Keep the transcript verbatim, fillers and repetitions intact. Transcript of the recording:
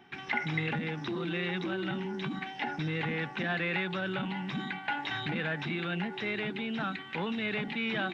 मेरे भोले बलम, मेरे प्यारे रे बलम, मेरा जीवन तेरे बिना ओ मेरे पिया